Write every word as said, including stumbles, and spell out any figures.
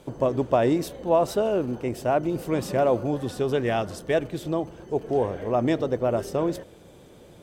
do país possa, quem sabe, influenciar alguns dos seus aliados. Espero que isso não ocorra. Eu lamento a declaração.